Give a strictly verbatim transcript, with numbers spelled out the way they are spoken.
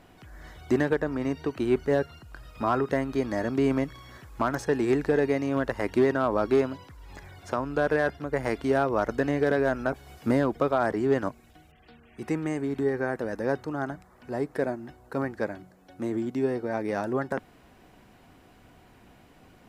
දිනකට මිනිත්තු කිහිපයක් මාළු ටැංකිය නැරඹීමෙන් මනස ලිහිල් කර ගැනීමට හැකි වෙනවා වගේම සෞන්දර්යාත්මක හැකියාව වර්ධනය කරගන්නත් මේ උපකාරී වෙනවා. ඉතින් මේ වීඩියෝ එකකට වැදගත් වුණා නම් ලයික් කරන්න, කමෙන්ට් කරන්න. මේ වීඩියෝ එක ඔයාගේ යාළුවන්ටත්